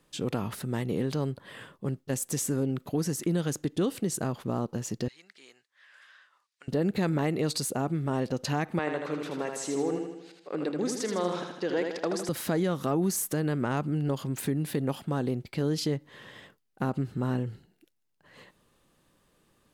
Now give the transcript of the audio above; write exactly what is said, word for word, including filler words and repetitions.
oder auch für meine Eltern. Und dass das so ein großes inneres Bedürfnis auch war, dass sie da hingehen. Und dann kam mein erstes Abendmahl, der Tag meiner Konfirmation. Und da musste man direkt aus der Feier raus, dann am Abend noch um fünf nochmal in die Kirche, Abendmahl.